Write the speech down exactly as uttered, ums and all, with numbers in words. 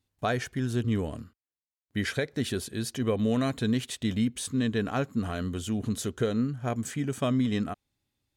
Beispiel Senioren. Wie schrecklich es ist, über Monate nicht die Liebsten in den Altenheimen besuchen zu können, haben viele Familien